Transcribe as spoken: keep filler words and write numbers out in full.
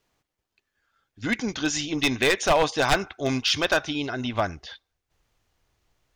Wütend riss ich ihm den Wälzer aus der Hand und schmetterte ihn an die Wand.